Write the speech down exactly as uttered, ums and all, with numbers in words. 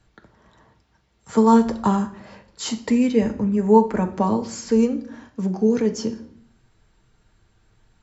влад а четыре у него пропал сын в городе